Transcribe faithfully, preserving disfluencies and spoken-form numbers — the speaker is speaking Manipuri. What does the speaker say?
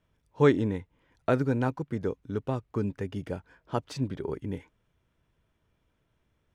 ꯍꯣꯏ ꯏꯅꯦ ꯑꯗꯨꯒ ꯅꯥꯀꯨꯞꯄꯤꯗꯣ ꯂꯨꯄꯥ ꯀꯨꯟꯇꯒꯤꯒ ꯍꯥꯞꯆꯤꯟꯕꯤꯔꯛꯑꯣ ꯏꯅꯦ꯫